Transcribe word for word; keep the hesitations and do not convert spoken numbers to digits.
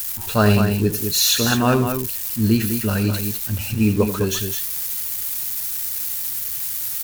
playing with Slamo, Leaf Blade and Heavy Rockers.